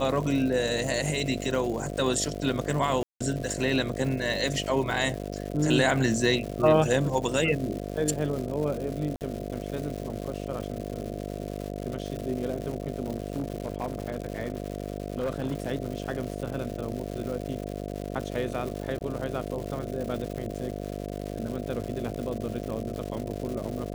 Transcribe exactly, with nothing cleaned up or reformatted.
راجل هادي كده، وحتى شفت لما كان معاه وزير الداخليه لما كان قافش قوي معاه خلاه عامل ازاي، اه فاهم؟ هو بغير. دي حلوه اللي هو يا ابني انت انت مش لازم تبقى مكشر عشان ت- تمشي الدنيا، لا انت ممكن تبقى مبسوط وفرحان بحياتك عادي. اللي هو خليك سعيد، مفيش حاجه مستاهله. انت لو مت دلوقتي محدش هيزعل، الحي كله هيزعل في اول خمس دقايق بعد ما ينساك، انما انت الوحيد اللي هتبقى اتضريت لو قضيتك عمره كله عمرك